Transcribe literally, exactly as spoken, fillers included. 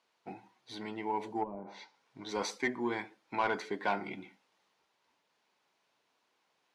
zmieniło w głaz, w zastygły, martwy kamień.